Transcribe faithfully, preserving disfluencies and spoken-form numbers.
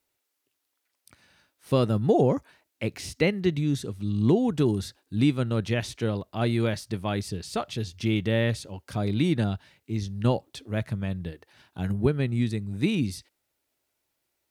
Furthermore, extended use of low-dose levonorgestrel I U S devices such as Jadess or Kyleena is not recommended, and women using these